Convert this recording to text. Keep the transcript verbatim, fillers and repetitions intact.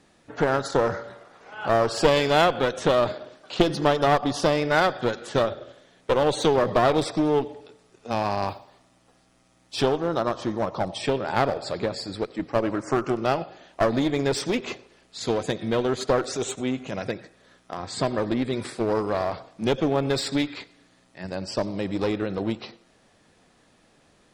Parents are, are saying that, but uh, kids might not be saying that, but uh, but also our Bible school uh, children, I'm not sure you want to call them children, adults, I guess is what you probably refer to them now, are leaving this week. So I think Miller starts this week, and I think uh, some are leaving for uh, Nipawin this week, and then some maybe later in the week.